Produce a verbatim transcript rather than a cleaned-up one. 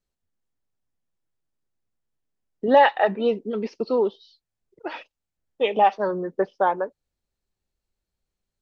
لا بي... ما بيسكتوش. لا احنا ما بننساش فعلا.